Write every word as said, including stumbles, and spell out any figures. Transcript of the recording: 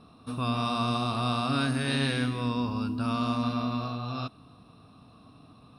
है वो दा